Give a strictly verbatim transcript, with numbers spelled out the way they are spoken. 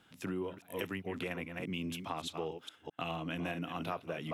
through every organic means possible. Um, and then on top of that, you